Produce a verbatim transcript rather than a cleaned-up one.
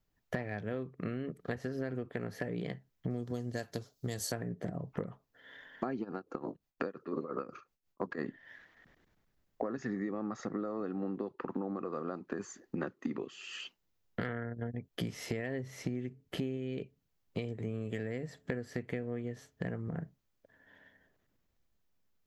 Tagalog, mm, eso es algo que no sabía. Muy buen dato, me has aventado, bro. Vaya dato perturbador. Ok. ¿Cuál es el idioma más hablado del mundo por número de hablantes nativos? Ah, quisiera decir que el inglés, pero sé que voy a estar mal.